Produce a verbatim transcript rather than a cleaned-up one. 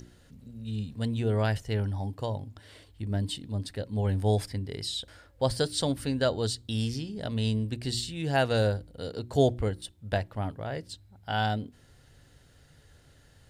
You, when you arrived here in Hong Kong, you mentioned you want to get more involved in this. Was that something that was easy? I mean, because you have a, a corporate background, right? Um,